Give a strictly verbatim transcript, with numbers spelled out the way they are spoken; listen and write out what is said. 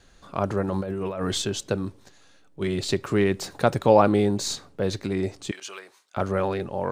adrenomedullary system. We secrete catecholamines, basically it's usually adrenaline or